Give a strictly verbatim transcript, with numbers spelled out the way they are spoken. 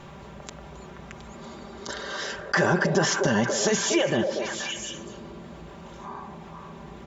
Как достать соседа?